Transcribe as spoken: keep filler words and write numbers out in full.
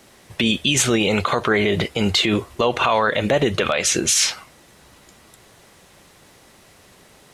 be easily incorporated into low-power embedded devices.